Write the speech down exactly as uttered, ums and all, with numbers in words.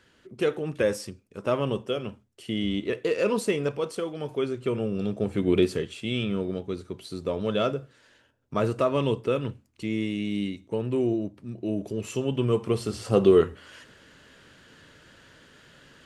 O que acontece? Eu tava notando que. Eu, eu não sei, ainda pode ser alguma coisa que eu não, não configurei certinho, alguma coisa que eu preciso dar uma olhada. Mas eu tava notando que quando o, o consumo do meu processador